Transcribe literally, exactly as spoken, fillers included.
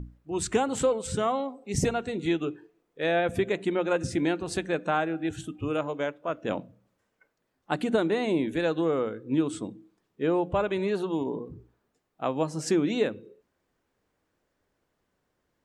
buscando solução e sendo atendido. É, fica aqui meu agradecimento ao secretário de Infraestrutura, Roberto Patel. Aqui também, vereador Nilson, eu parabenizo a Vossa Senhoria